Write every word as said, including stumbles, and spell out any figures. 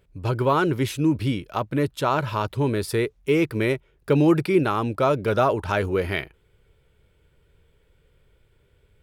بھگوان وشنو بھی اپنے چار ہاتھوں میں سے ایک میں کموڈکی نام کا گدا اٹھائے ہوئے ہیں۔